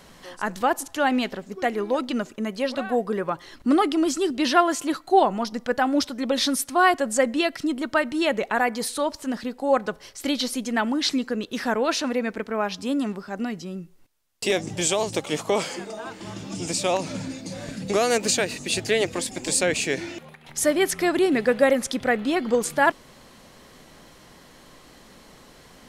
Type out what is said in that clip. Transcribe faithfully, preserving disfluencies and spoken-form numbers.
А двадцать километров Виталий Логинов и Надежда Гоголева. Многим из них бежалось легко, может быть потому, что для большинства этот забег не для победы, а ради собственных рекордов, встречи с единомышленниками и хорошим времяпрепровождением в выходной день. Я бежал так легко, дышал. Главное дышать, впечатления просто потрясающие. В советское время гагаринский пробег был старт.